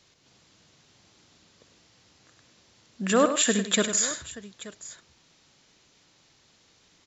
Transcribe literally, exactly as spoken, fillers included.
джордж ричардс